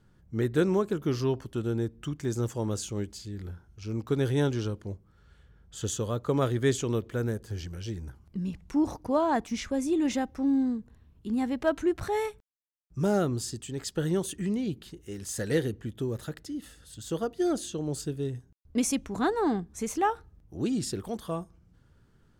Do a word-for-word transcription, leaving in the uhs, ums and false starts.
Mais donne-moi quelques jours pour te donner toutes les informations utiles. Je ne connais rien du Japon. Ce sera comme arriver sur notre planète, j'imagine. Mais pourquoi as-tu choisi le Japon ? Il n'y avait pas plus près ? Mam, c'est une expérience unique et le salaire est plutôt attractif. Ce sera bien sur mon C V. Mais c'est pour un an, c'est cela ? Oui, c'est le contrat.